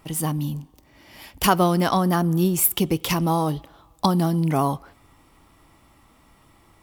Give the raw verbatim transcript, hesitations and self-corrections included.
زمین. توان آنم نیست که به کمال آنان را